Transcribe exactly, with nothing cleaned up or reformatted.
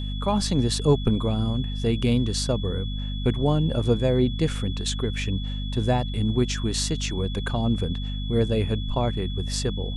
Crossing this open ground, they gained a suburb, but one of a very different description to that in which was situate the convent where they had parted with Sybil.